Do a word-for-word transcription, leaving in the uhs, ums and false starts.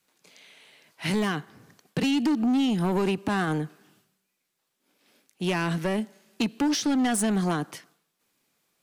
Hľa, prídu dni, hovorí Pán, Jahve, i pošlem na zem hlad.